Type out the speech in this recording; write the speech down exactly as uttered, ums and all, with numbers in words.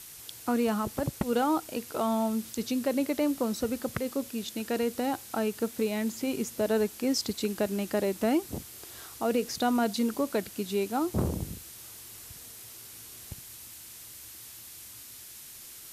और यहाँ पर पूरा एक स्टिचिंग करने के टाइम कौन सा भी कपड़े को खींचने का रहता है और एक फ्री हैंड से इस तरह रख के स्टिचिंग करने का रहता है और एक्स्ट्रा मार्जिन को कट कीजिएगा।